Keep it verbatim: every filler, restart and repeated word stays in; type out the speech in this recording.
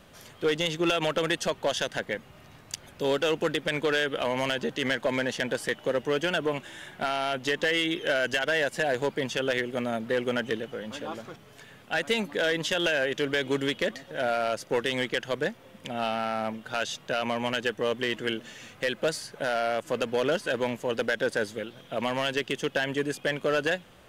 তো এই জিনিসগুলো মোটামুটি ছক কষা থাকে। তো ওটার উপর ডিপেন্ড করে আমার মনে হয় যে টিমের কম্বিনেশনটা সেট করা প্রয়োজন এবং যেটাই যারাই আছে আই হোপ ইনশাল্লাহ he will gonna they will gonna deliver ইনশাল্লাহ। আই থিঙ্ক ইনশাল্লাহ it will B a good wicket, sporting wicket হবে। ঘাসটা আমার মনে হয় যে probably it will help us for the bowlers এবং for the batters as well. আমার মনে হয় যে কিছু টাইম যদি স্পেন্ড করা যায়